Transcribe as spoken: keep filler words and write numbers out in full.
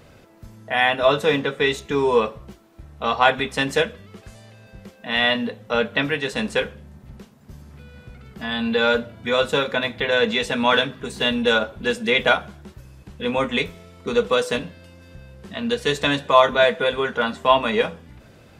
and also interface to uh, a heartbeat sensor and a temperature sensor. And uh, we also have connected a G S M modem to send uh, this data remotely to the person. And the system is powered by a twelve volt transformer here.